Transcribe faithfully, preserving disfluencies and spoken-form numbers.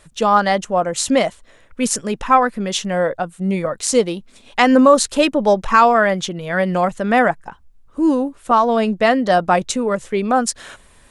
John Edgewater Smith, recently Power Commissioner of New York City, and the most capable power engineer in North America, who, following Benda by two or three months,